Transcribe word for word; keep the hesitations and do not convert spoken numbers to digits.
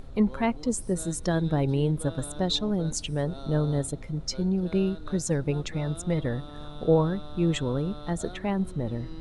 In practice, this is done by means of a special instrument known as a continuity-preserving transmitter, or usually as a transmitter.